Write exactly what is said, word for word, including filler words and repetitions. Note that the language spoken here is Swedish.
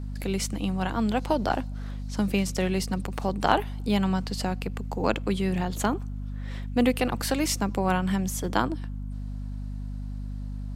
ska lyssna in våra andra poddar som finns där du lyssnar på poddar genom att du söker på Gård och djurhälsan. Men du kan också lyssna på vår hemsida